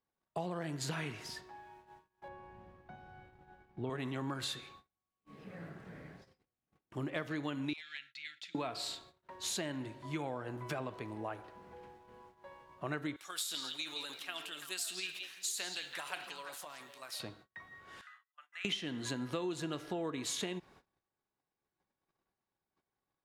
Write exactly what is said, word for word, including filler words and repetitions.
all our anxieties. Lord, in your mercy, on everyone near and dear to us, send your enveloping light. On every person we will encounter this week, send a God-glorifying blessing. On nations and those in authority, send